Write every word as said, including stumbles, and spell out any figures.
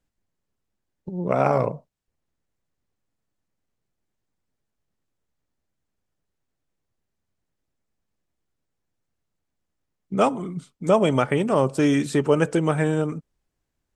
Wow. No, no me imagino. Si, si pones tu imagen,